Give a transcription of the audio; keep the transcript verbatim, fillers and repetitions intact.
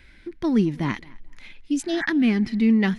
Believe that. He's not a man to do nothing.